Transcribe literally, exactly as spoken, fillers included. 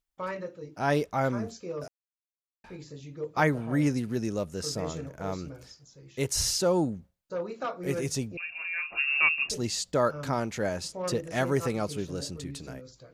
find that the I, um, time scales increase as you go. I really, really love this song. Um, it's so. So we thought we it, would, it's a stark um, contrast to everything else we've listened to tonight.